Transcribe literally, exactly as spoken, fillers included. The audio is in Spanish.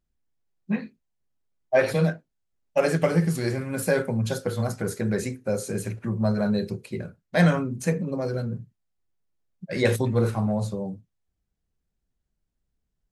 ¿Eh? A ver, suena. Parece, parece que estuviese en un estadio con muchas personas, pero es que el Besiktas es el club más grande de Turquía. Bueno, el segundo más grande. Y el fútbol es famoso.